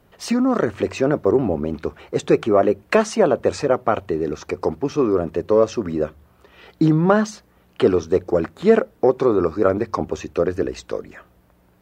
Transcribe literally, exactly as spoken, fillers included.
Si uno reflexiona por un momento, esto equivale casi a la tercera parte de los que compuso durante toda su vida, y más que los de cualquier otro de los grandes compositores de la historia.